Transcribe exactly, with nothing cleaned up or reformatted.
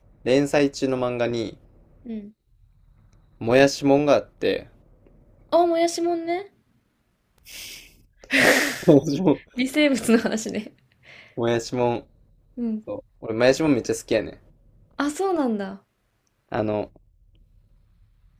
連載中の漫画に、うん。もやしもんがあって、あ、もやしもんね。もやしもん、微生物の話ね。もやしもん、うん。そう。俺、もやしもんめっちゃ好きやねん。あ、そうなんだ。あの、